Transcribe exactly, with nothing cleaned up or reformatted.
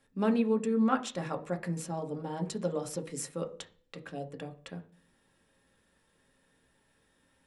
Money will do much to help reconcile the man to the loss of his foot, declared the doctor.